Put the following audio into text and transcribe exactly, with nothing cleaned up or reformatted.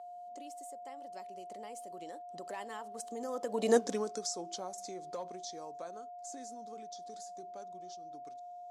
тридесети септември две хиляди и тринадесета година. До края на август миналата година тримата в съучастие в Добрич и Албена са изнудвали четиридесет и пет годишна Добрич.